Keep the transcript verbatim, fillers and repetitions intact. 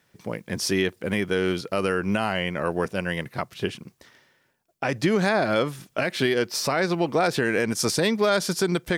point and see if any of those other nine are worth entering into competition. I do have actually a sizable glass here, and it's the same glass that's in the picture.